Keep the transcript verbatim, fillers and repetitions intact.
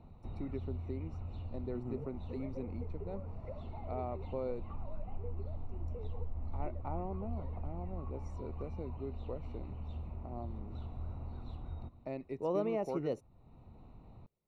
two different things, and there's mm-hmm. different themes in each of them. Uh, but I I don't know. I don't know. That's a, that's a good question. Um, and it's well, let me ask you this.